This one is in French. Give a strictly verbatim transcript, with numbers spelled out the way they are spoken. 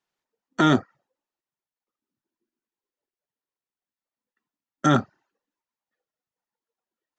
un, un.